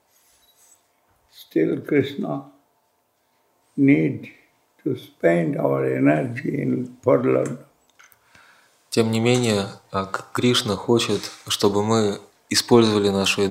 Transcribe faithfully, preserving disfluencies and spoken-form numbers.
Still Krishna need to spend our energy in for love. Тем не менее, Кришна хочет, чтобы мы использовали нашу